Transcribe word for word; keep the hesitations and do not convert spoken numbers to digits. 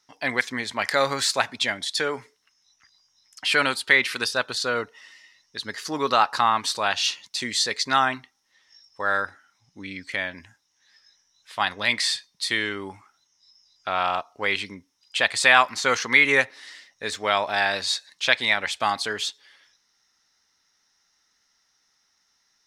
And with me is my co-host, Slappy Jones too. Show notes page for this episode is mcflugel.com slash 269, where we, you can find links to uh, ways you can check us out on social media, as well as checking out our sponsors.